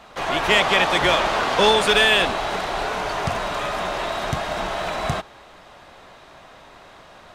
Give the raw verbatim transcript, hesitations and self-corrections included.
He can't get it to go. Pulls it in.